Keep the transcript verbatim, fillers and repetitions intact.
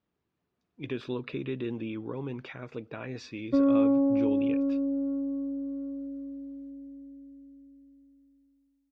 It is located in the Roman Catholic Diocese of Joliet.